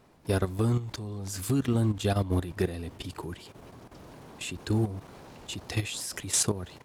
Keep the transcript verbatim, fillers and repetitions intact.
iar vântul zvârlă în geamuri grele picuri. Și tu citești scrisori